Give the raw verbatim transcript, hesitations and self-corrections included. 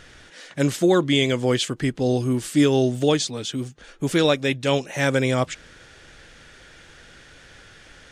and for being a voice for people who feel voiceless, who who feel like they don't have any option.